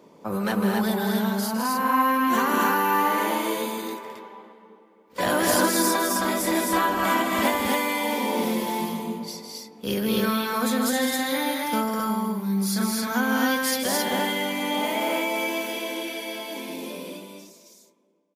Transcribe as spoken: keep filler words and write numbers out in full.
I remember when I was outside, there was something special about that place. Even your emotions let go in some light space.